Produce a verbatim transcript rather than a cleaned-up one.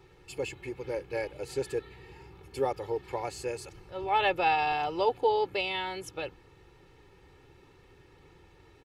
Special people that, that assisted throughout the whole process. A lot of uh, local bands, but